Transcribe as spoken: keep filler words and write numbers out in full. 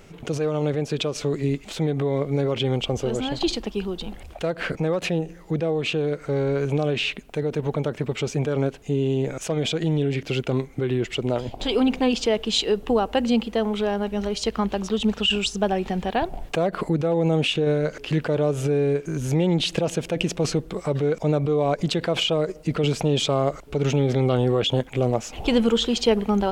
To zajęło nam najwięcej czasu i w sumie było najbardziej męczące. Ale znaleźliście takich ludzi? Tak, najłatwiej udało się e, znaleźć tego typu kontakty poprzez internet i są jeszcze inni ludzie, którzy tam byli już przed nami. Czyli uniknęliście jakichś pułapek dzięki temu, że nawiązaliście kontakt z ludźmi, którzy już zbadali ten teren? Tak, udało nam się kilka razy zmienić trasę w taki sposób, aby ona była i ciekawsza, i korzystniejsza pod różnymi względami właśnie dla nas. Kiedy wyruszyliście, jak wyglądała